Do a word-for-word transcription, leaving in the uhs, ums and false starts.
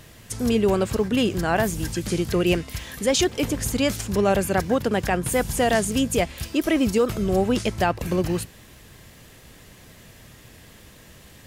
миллионов рублей на развитие территории. За счет этих средств была разработана концепция развития и проведен новый этап благоустройства.